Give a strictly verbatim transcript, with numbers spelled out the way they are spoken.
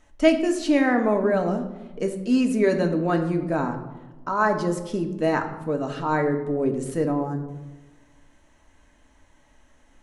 Take this chair, Marilla. It's easier than the one you got. I just keep that for the hired boy to sit on.